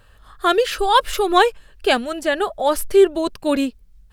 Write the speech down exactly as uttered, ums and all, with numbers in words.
আমি সবসময় কেমন যেন অস্থির বোধ করি।